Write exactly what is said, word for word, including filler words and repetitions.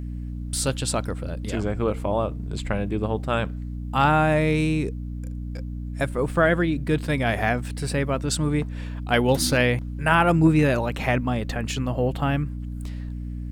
Such a sucker for that. Yeah. That's exactly what Fallout is trying to do the whole time. I, for every good thing I have to say about this movie, I will say not a movie that like had my attention the whole time.